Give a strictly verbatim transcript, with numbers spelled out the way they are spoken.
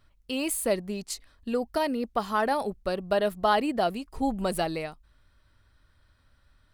ਇਸ ਸਰਦੀ 'ਚ ਲੋਕਾਂ ਨੇ ਪਹਾੜਾਂ ਉੱਪਰ ਬਰਫ਼ਬਾਰੀ ਦਾ ਵੀ ਖੂਬ ਮਜ਼ਾ ਲਿਆ।